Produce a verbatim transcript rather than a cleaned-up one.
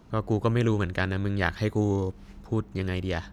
ก็กูก็ไม่รู้เหมือนกันนะมึงอยากให้กูพูดยังไงดีอะ